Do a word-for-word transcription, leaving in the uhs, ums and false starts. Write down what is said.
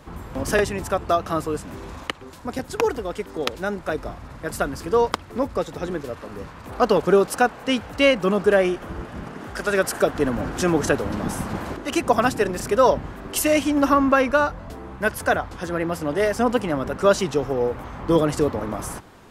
最初に使った感想ですね。まあ、キャッチボールとかは結構何回かやってたんですけど、ノックはちょっと初めてだったんで、あとはこれを使っていってどのくらい形がつくかっていうのも注目したいと思います。で結構話してるんですけど、既製品の販売が夏から始まりますので、その時にはまた詳しい情報を動画にしていこうと思います。